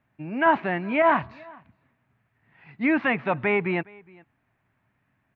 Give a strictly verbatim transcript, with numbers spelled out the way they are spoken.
Nothing yet. You think the baby in